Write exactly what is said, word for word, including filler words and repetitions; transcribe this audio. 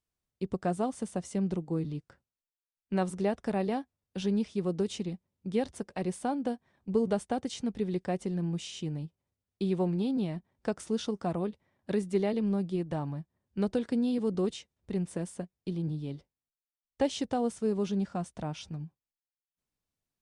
И показался совсем другой лик. На взгляд короля, жених его дочери, герцог Арисанда, был достаточно привлекательным мужчиной, и его мнение, как слышал король, разделяли многие дамы, но только не его дочь, принцесса Элиниель. Та считала своего жениха страшным.